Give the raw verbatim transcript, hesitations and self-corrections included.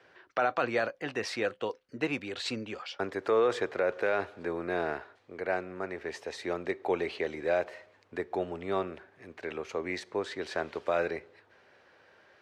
para paliar el desierto de vivir sin Dios. Ante todo, se trata de una gran manifestación de colegialidad, de comunión entre los obispos y el Santo Padre.